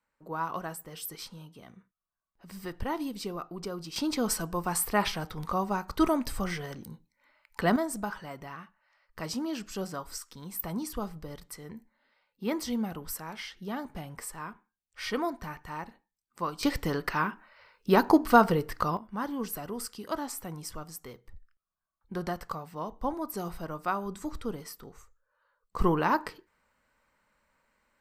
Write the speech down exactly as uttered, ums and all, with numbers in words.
mgła oraz deszcz ze śniegiem. W wyprawie wzięła udział dziesięcioosobowa straż ratunkowa, którą tworzyli Klemens Bachleda, Kazimierz Brzozowski, Stanisław Byrcyn, Jędrzej Marusarz, Jan Pęksa, Szymon Tatar, Wojciech Tylka, Jakub Wawrytko, Mariusz Zaruski oraz Stanisław Zdyb. Dodatkowo pomoc zaoferowało dwóch turystów – Królak